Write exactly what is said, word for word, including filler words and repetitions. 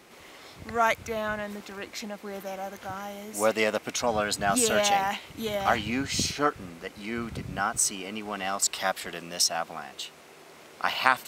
right down in the direction of where that other guy is. Where the other patroller is now yeah, searching. Yeah, yeah. Are you certain that you did not see anyone else captured in this avalanche? I have